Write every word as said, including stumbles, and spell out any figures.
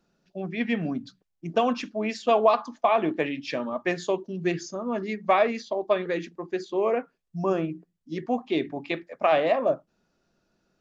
convive muito. Então, tipo, isso é o ato falho que a gente chama. A pessoa conversando ali vai e solta ao invés de professora, mãe. E por quê? Porque para ela,